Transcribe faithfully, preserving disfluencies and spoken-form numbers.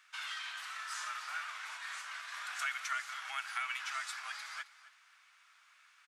The type of track that we want, how many tracks we'd like to put.